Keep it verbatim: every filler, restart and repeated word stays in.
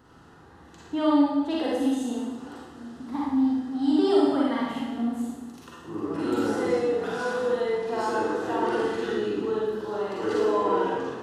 用这个句型，你看你一定会买什么东西？ You say probably